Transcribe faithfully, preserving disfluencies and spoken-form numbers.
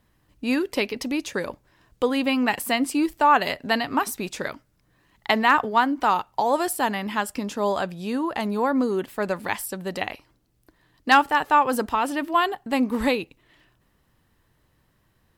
You take it to be true, believing that since you thought it, then it must be true. And that one thought all of a sudden has control of you and your mood for the rest of the day. Now, if that thought was a positive one, then great.